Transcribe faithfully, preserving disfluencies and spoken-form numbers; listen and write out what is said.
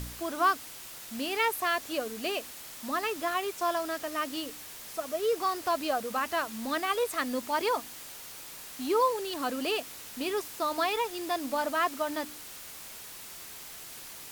पूर्वक मेरा साथीहरूले मलाई गाडी चलाउनका लागि सबै गन्तव्यहरूबाट मनाली छान्नु पर्यो? यो उनीहरूले मेरो समय र इन्धन बर्बाद गर्न